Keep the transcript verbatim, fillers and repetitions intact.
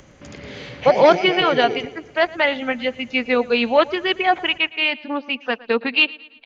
और चीजें हो जाती है, जैसे स्ट्रेस मैनेजमेंट जैसी चीजें हो गई, वो चीजें भी आप क्रिकेट के थ्रू सीख सकते हो, क्योंकि